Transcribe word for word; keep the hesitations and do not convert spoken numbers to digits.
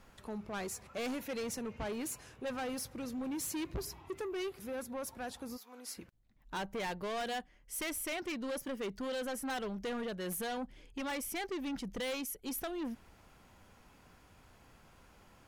Compliance é referência no país, levar isso para os municípios e também ver as boas práticas dos municípios. Até agora, sessenta e duas prefeituras assinaram um termo de adesão e mais cento e vinte e três estão em